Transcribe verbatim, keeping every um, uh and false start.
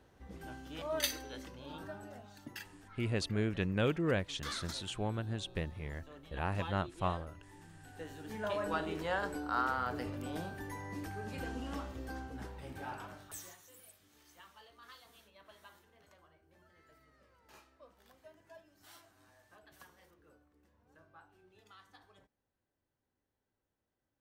He has moved in no direction since this woman has been here that I have not followed.